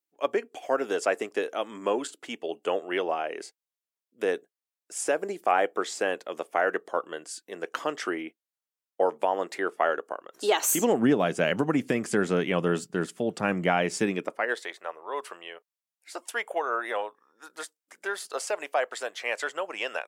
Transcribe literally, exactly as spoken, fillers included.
a big part of this, I think that uh, most people don't realize that seventy-five percent of the fire departments in the country are volunteer fire departments. Yes. People don't realize that. Everybody thinks there's a, you know, there's there's full-time guys sitting at the fire station down the road from you. There's a three-quarter, you know, there's there's a seventy-five percent chance there's nobody in that